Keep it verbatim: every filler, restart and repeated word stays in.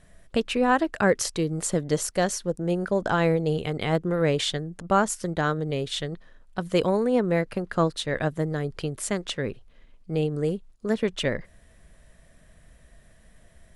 Patriotic art students have discussed with mingled irony and admiration the Boston domination of the only American culture of the nineteenth century, namely literature.